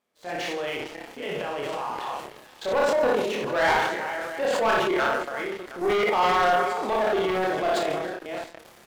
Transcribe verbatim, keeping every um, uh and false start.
essentially in belly flop. So let's look at these two graphs here. This one here, we are looking at the years, let's say,